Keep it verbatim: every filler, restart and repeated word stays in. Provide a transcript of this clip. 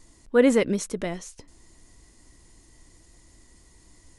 What is it, Mister Best?